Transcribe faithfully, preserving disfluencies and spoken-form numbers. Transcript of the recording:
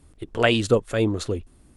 It blazed up famously.